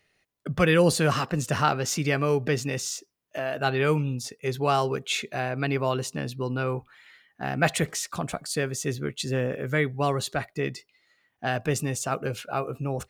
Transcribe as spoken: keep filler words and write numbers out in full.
but it also happens to have a C D M O business uh, that it owns as well, which uh, many of our listeners will know. Uh, Metrics Contract Services, which is a, a very well-respected uh, business out of out of North